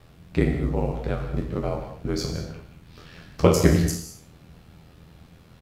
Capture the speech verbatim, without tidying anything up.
gegenüber der Mitbewerberlösungen, trotz Gewichts.